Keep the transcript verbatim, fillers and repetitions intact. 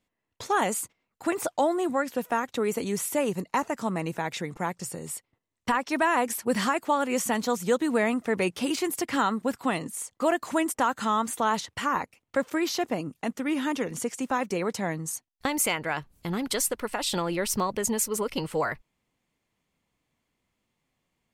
Plus, Quince only works with factories that use safe and ethical manufacturing practices. Pack your bags with high-quality essentials you'll be wearing for vacations to come with Quince. Go to quince.com slash pack for free shipping and three sixty-five day returns. I'm Sandra, and I'm just the professional your small business was looking for.